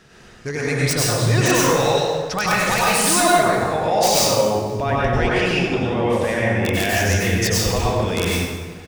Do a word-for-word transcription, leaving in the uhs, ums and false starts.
They're going to make themselves miserable trying to fight through everyone. Also, by breaking the royal family as they did so publicly,